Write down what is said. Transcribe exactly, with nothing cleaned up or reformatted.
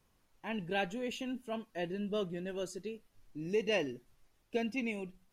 And graduation from Edinburgh University, Liddell continued